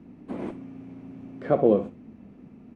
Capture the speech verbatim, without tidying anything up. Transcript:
couple of